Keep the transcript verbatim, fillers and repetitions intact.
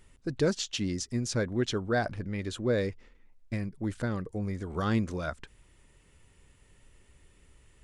The Dutch cheese inside which a rat had made his way, and we found only the rind left.